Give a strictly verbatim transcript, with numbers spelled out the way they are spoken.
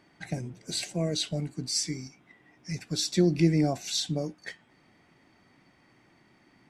And as far as one could see, it was still giving off smoke.